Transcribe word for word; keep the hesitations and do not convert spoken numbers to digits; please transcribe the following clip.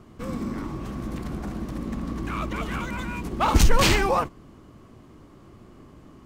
I'll show you what!